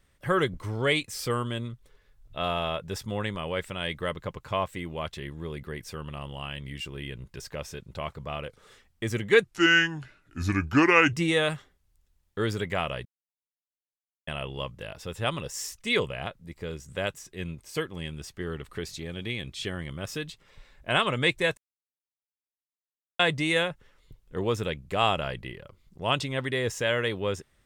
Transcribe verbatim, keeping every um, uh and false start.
Heard a great sermon uh, this morning. My wife and I grab a cup of coffee, watch a really great sermon online usually, and discuss it and talk about it. Is it a good thing? Is it a good idea? Or is it a God idea? And I love that. So I said, I'm going to steal that because that's in certainly in the spirit of Christianity and sharing a message. And I'm going to make that idea, or was it a God idea? Launching every day as Saturday was